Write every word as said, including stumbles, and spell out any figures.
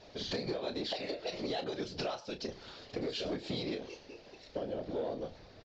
Ты говоришь, я говорю здравствуйте. Ты говоришь в эфире. Понятно, ладно.